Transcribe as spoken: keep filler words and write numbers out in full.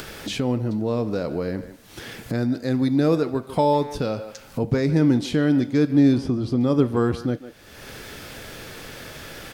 showing him love that way. And and we know that we're called to obey him and sharing the good news. So there's another verse next.